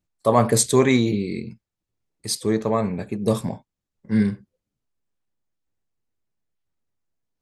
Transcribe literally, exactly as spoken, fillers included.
طبعا كستوري، ستوري طبعا اكيد ضخمه. امم.